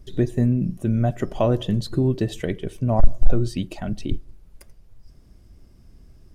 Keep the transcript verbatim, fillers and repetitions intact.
is within the Metropolitan School District of North Posey County.